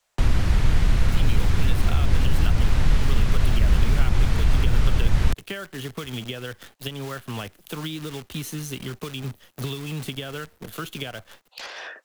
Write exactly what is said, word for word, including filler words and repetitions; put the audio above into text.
and you open this up and there's nothing really put together. You have to put together, but the, the characters you're putting together is anywhere from like three little pieces that you're putting, gluing together. But first you gotta